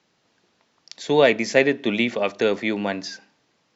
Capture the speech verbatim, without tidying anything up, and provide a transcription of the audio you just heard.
so I decided to leave after a few months